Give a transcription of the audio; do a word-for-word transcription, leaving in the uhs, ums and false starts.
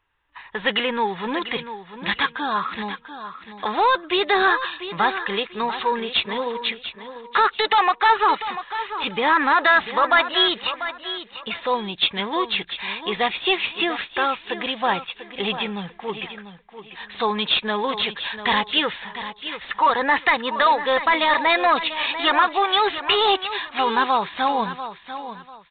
Заглянул внутрь, да так и ахнул. «Вот беда!» — воскликнул солнечный лучик. «Как ты там оказался? Тебя надо освободить!» И солнечный лучик изо всех сил стал согревать ледяной кубик. Солнечный лучик торопился. «Скоро настанет долгая полярная ночь! Я могу не успеть!» — волновался он.